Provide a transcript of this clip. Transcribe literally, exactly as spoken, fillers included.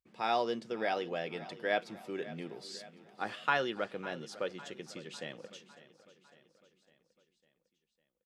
piled into the rally wagon to grab some food at Noodles. I highly recommend the spicy chicken Caesar sandwich.